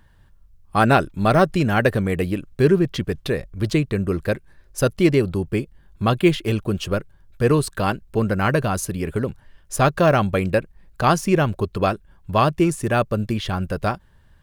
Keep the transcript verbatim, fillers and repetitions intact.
ஆனால் மராத்தி நாடக மேடையில் பெருவெற்றி பெற்ற விஜய் டெண்டுல்கர், சத்யதேவ் துபே, மகேஷ் எல் குஞ்ச்வர், பெரோஸ் கான் போன்ற நாடக ஆசிரியர்களும், சாக்காராம் பைண்டர், காசிராம் கொத்வால், வாதே சிராபந்தி ஷாந்ததா.